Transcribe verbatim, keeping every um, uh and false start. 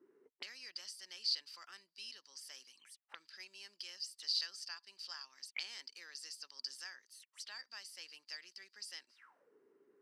They're your destination for unbeatable savings. From premium gifts to show-stopping flowers and irresistible desserts. Start by saving thirty-three percent.